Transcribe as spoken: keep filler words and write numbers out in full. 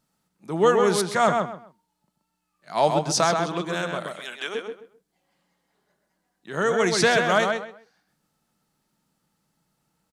The word, the word was, was come. come. All, All the disciples, disciples are looking at him like, are you going to do it? You heard, you heard what he said, said right? right?